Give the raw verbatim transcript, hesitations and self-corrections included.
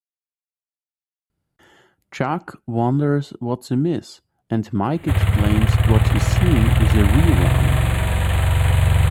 Chuck wonders what's amiss, and Mike explains what he's seeing is a rerun.